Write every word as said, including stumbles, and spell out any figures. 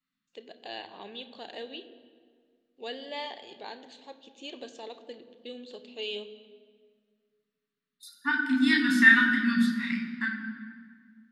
تبقى عميقة قوي، ولا يبقى عندك صحاب كتير بس علاقتك بيهم سطحية؟ صحاب كتير بس علاقتي بيهم سطحية.